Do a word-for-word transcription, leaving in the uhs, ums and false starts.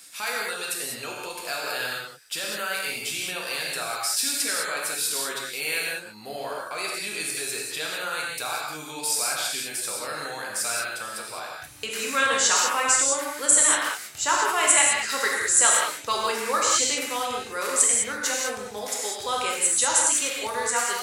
Higher limits in Notebook L M, Gemini in Gmail and Docs, two terabytes of storage, and more. All you have to do is visit gemini dot google slash students to learn more and sign up. Terms apply. If you run a Shopify store, listen up. Shopify's got you covered for selling, but when your shipping volume grows and you're juggling multiple plugins just to get orders out the